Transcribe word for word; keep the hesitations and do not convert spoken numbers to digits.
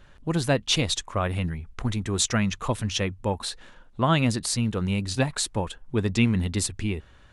"What is that chest?" cried Henry, pointing to a strange coffin-shaped box, lying as it seemed on the exact spot where the demon had disappeared.